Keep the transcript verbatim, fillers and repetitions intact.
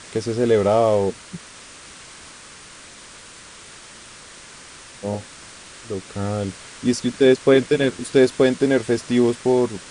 ¿Qué se celebraba o no? Local. Y es que ustedes pueden tener, ustedes pueden tener festivos por,